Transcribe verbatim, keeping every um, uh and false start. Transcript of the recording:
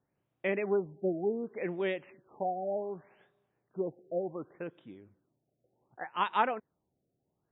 And it was the week in which trials just overtook you. I, I don't